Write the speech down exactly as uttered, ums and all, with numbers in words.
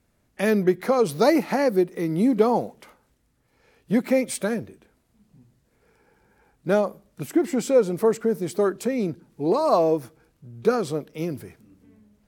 And because they have it and you don't, you can't stand it. Now, the Scripture says in First Corinthians thirteen, love doesn't envy.